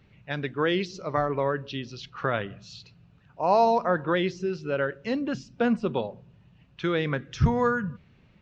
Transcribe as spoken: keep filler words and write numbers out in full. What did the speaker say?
and the grace of our Lord Jesus Christ. All are graces that are indispensable to a mature